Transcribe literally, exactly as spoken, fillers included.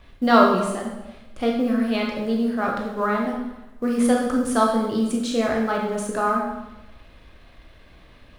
"No," he said, taking her hand and leading her out to the veranda, where he settled himself in an easy chair and lighted a cigar.